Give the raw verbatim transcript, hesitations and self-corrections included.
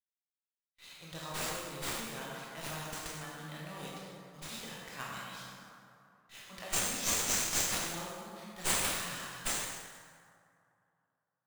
Im darauffolgenden Frühjahr erwartete man ihn erneut, und wieder kam er nicht. Und als nächstes ließ es verlauten, dass er geheiratet sei.